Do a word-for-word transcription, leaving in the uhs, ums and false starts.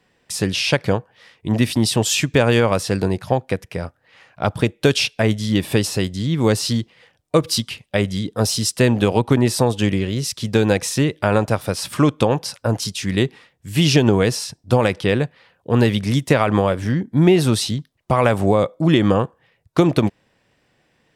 pixels chacun, une définition supérieure à celle d'un écran quatre K. Après Touch I D et Face I D, voici Optic I D, un système de reconnaissance de l'iris qui donne accès à l'interface flottante intitulée visionOS, dans laquelle on navigue littéralement à vue, mais aussi par la voix ou les mains, comme Tom